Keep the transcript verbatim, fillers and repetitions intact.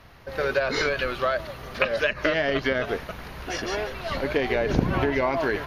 I threw it down to it and it was right there. Yeah, exactly. Okay, guys, here you go on three.